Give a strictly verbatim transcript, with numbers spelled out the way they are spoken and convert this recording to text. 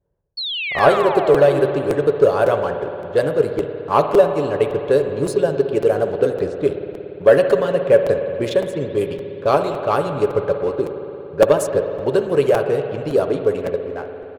ஆயிரத்து தொள்ளாயிரத்து எழுபத்து ஆறாம் ஆண்டு ஜனவரியில் ஆக்லாந்தில் நடைபெற்ற நியூசிலாந்துக்கு எதிரான முதல் டெஸ்டில் வழக்கமான கேப்டன் பிஷன் சிங் பேடி காலில் காயம் ஏற்பட்ட போது கவாஸ்கர் முதன்முறையாக இந்தியாவை வழிநடத்தினார்.